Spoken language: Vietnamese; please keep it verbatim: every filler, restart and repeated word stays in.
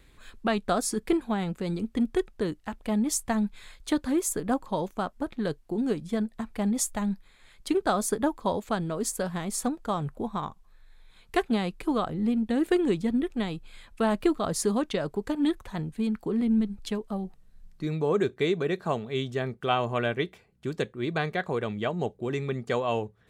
bày tỏ sự kinh hoàng về những tin tức từ Afghanistan, cho thấy sự đau khổ và bất lực của người dân Afghanistan, chứng tỏ sự đau khổ và nỗi sợ hãi sống còn của họ. Các ngài kêu gọi liên đới với người dân nước này và kêu gọi sự hỗ trợ của các nước thành viên của Liên minh châu Âu. Tuyên bố được ký bởi Đức Hồng Y Jean-Claude Hollerich, Chủ tịch Ủy ban các hội đồng giáo mục của Liên minh châu Âu,